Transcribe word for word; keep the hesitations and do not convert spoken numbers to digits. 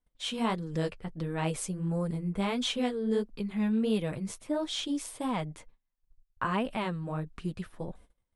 She had looked at the rising moon, and then she had looked in her mirror, and still she said, "I am more beautiful."